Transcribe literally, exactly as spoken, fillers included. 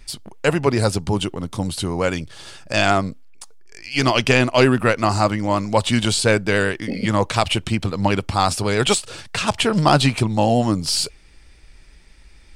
everybody has a budget when it comes to a wedding. Um, you know, again, I regret not having one. What you just said there, you know, captured people that might have passed away, or just capture magical moments.